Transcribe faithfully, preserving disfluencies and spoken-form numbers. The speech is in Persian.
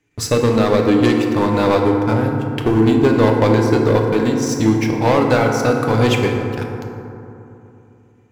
صد و نود و یک تا نود و پنج تولید ناخالص داخلی سی و چهار درصد کاهش پیدا کرد.